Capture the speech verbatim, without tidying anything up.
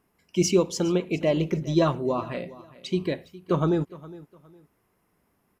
किसी ऑप्शन में इटैलिक दिया हुआ है, ठीक है, तो हमें